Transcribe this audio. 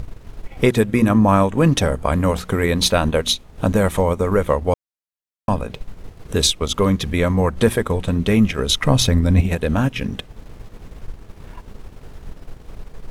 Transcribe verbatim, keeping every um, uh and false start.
It had been a mild winter by North Korean standards, and therefore the river was solid. This was going to be a more difficult and dangerous crossing than he had imagined.